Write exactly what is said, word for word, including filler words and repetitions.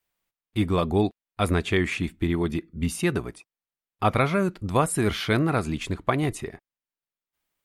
и глагол, означающий в переводе «беседовать», отражают два совершенно различных понятия.